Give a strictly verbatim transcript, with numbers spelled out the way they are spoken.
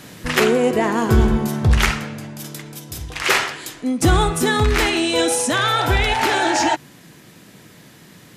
it out. Don't tell me you're sorry.